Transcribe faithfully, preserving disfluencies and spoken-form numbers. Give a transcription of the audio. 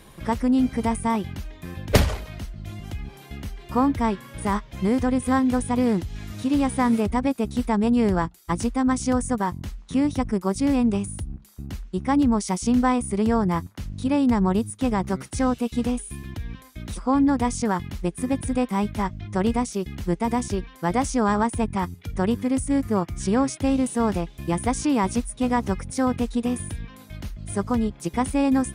ご確認ください。今回、ザ・ヌードルズ&サルーン、キリヤさんで食べてきたメニューは、味玉塩そば、きゅうひゃくごじゅうえんです。いかにも写真映えするような、綺麗な盛り付けが特徴的です。基本のだしは、別々で炊いた、鶏だし、豚だし、和だしを合わせた、トリプルスープを使用しているそうで、優しい味付けが特徴的です。そこに自家製のス